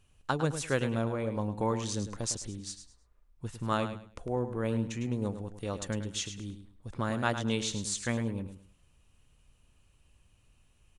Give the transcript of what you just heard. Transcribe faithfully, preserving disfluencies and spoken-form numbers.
I went threading my way among gorges and precipices, with my poor brain dreaming of what the alternative should be, with my imagination straining and